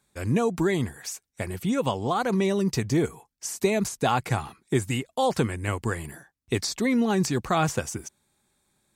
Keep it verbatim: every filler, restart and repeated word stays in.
The no-brainers. And if you have a lot of mailing to do, Stamps dot com is the ultimate no-brainer. It streamlines your processes.